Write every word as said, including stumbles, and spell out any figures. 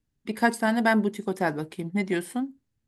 Birkaç tane ben butik otel bakayım. Ne diyorsun?